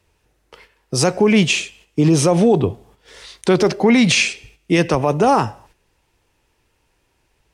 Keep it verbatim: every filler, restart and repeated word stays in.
за кулич или за воду, то этот кулич и эта вода